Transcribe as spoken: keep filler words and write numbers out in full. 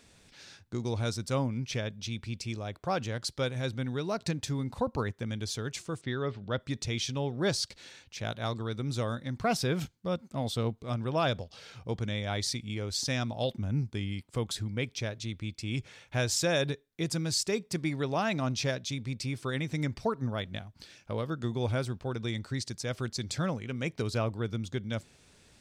Google has its own ChatGPT-like projects, but has been reluctant to incorporate them into search for fear of reputational risk. Chat algorithms are impressive, but also unreliable. OpenAI C E O Sam Altman, the folks who make ChatGPT, has said it's a mistake to be relying on ChatGPT for anything important right now. However, Google has reportedly increased its efforts internally to make those algorithms good enough.